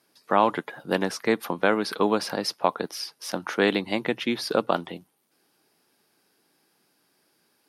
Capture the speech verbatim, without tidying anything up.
Sprouted, then escape from various oversized pockets, some trailing handkerchiefs or bunting.